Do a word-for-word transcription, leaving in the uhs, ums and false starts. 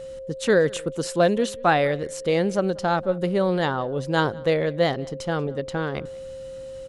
The church with the slender spire that stands on the top of the hill now was not there then to tell me the time.